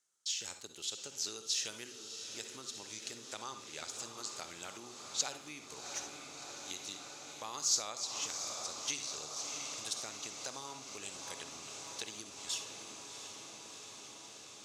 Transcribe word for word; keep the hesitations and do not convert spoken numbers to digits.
شےٚ ہَتھ تہٕ دُسَتَتھ زٲژ شٲمِل یَتھ منٛز مُلکہٕ کٮ۪ن تمام ریاستن منٛز تامِل ناڈوٗ ساروٕے برٛونٛہہ چھُ ییٚتہِ پانٛژھ ساس شےٚ ہَتھ تہٕ ژَتجی زٲژ ہِندُستان کٮ۪ن تمام کُلٮ۪ن کَٹٮ۪ن ہُنٛد ترٛیٚیِم حِصہٕ